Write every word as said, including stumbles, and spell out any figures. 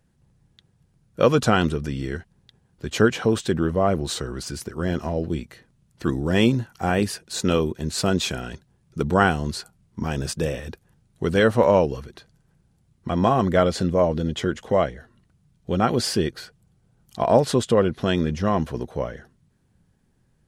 Other times of the year, the church hosted revival services that ran all week. Through rain, ice, snow, and sunshine, the Browns, minus Dad, were there for all of it. My mom got us involved in the church choir. When I was six, I also started playing the drum for the choir.